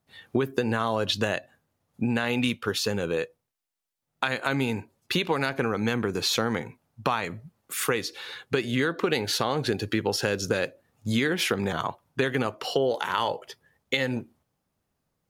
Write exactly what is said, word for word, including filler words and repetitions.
with the knowledge that ninety percent of it, I, I mean, people are not going to remember the sermon by phrase, but you're putting songs into people's heads that years from now, they're going to pull out and